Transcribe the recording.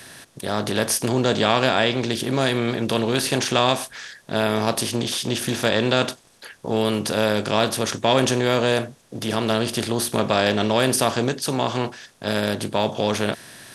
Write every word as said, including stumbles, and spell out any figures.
ja, die letzten hundert Jahre eigentlich immer im, im Dornröschenschlaf, äh, hat sich nicht, nicht viel verändert. Und äh, gerade zum Beispiel Bauingenieure, die haben dann richtig Lust, mal bei einer neuen Sache mitzumachen. Äh, die Baubranche